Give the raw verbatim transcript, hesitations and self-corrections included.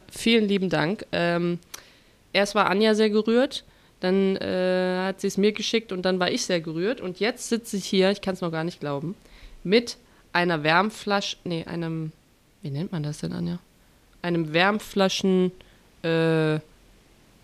vielen lieben Dank. Ähm, erst war Anja sehr gerührt, dann äh, hat sie es mir geschickt und dann war ich sehr gerührt. Und jetzt sitze ich hier, ich kann es noch gar nicht glauben, mit einer Wärmflasche, nee, einem, wie nennt man das denn, Anja? Einem Wärmflaschen, äh,